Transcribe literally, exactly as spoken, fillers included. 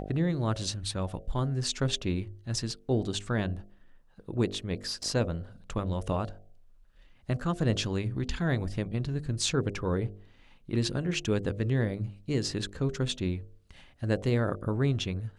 Veneering launches himself upon this trustee as his oldest friend, which makes seven, Twemlow thought, and confidentially retiring with him into the conservatory, it is understood that Veneering is his co-trustee, and that they are arranging